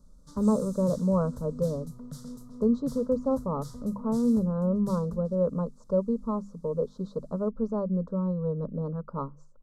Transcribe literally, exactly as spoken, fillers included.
I might regret it more if I did." Then she took herself off, inquiring in her own mind whether it might still be possible that she should ever preside in the drawing-room at Manor Cross.